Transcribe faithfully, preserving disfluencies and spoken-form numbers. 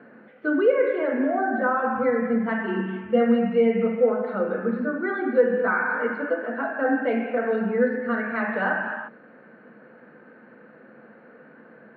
So we actually have more jobs here in Kentucky than we did before COVID, which is a really good sign. It took some states several years to kind of catch up.